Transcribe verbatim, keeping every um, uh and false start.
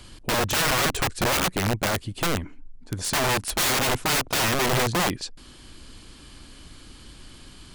When the general took to walking, back he came, to the single spot on the flat plane over his knees.